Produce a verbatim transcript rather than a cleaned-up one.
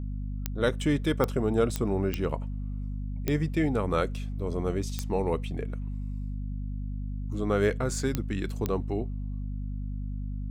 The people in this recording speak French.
L'actualité patrimoniale selon les Gira. Éviter une arnaque dans un investissement loi Pinel. Vous en avez assez de payer trop d'impôts?